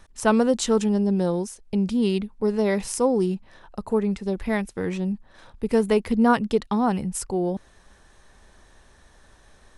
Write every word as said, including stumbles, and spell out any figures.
Some of the children in the mills, indeed, were there solely, according to their parents' version, because they could not get on in school.